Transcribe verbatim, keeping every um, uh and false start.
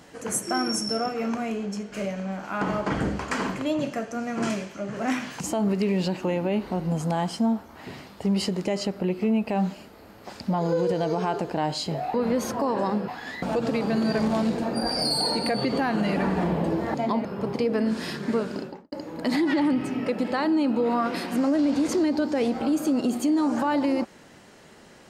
Це стан здоров'я моєї дитини, а клініка – то не мої проблеми. Стан будівлі жахливий, однозначно. Тим більше дитяча поліклініка мало бути набагато краще. Обов'язково. Потрібен ремонт і капітальний ремонт. Потрібен ремонт капітальний, бо з малими дітьми тут і плісінь, і стіни обвалюють.